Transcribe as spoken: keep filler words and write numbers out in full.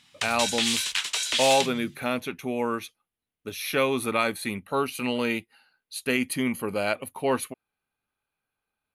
albums, all the new concert tours, the shows that I've seen personally. Stay tuned for that. Of course,